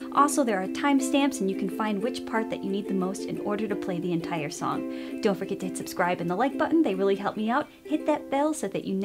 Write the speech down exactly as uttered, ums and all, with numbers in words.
Also, there are timestamps and you can find which part that you need the most in order to play the entire song. Don't forget to hit subscribe and the like button, they really help me out. Hit that bell so that you